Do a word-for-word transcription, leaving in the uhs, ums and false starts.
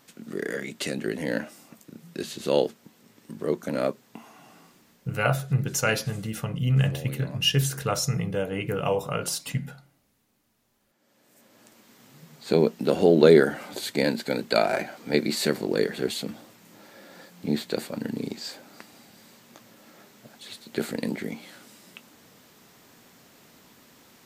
very tender in here. This is all broken up. Werften bezeichnen die von ihnen entwickelten Schiffsklassen in der Regel auch als Typ. So the whole layer of skin is going to die. Maybe several layers. There's some new stuff underneath. Just a different injury.